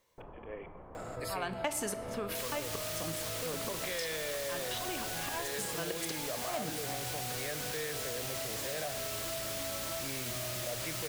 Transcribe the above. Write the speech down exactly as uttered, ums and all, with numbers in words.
Alan Hess is through five books on porque muy amable, muy sonriente, se ve muy sincera y la tipa